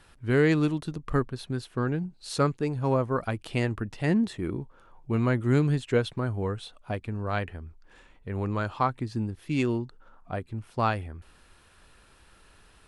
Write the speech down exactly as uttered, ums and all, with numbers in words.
Very little to the purpose, Miss Vernon. Something, however, I can pretend to. When my groom has dressed my horse, I can ride him, and when my hawk is in the field, I can fly him.